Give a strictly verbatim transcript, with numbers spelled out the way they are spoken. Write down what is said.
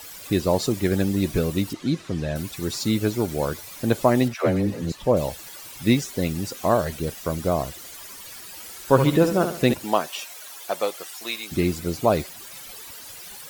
He has also given him the ability to eat from them, to receive his reward, and to find enjoyment in his toil. These things are a gift from God. For he does not think much about the fleeting days of his life,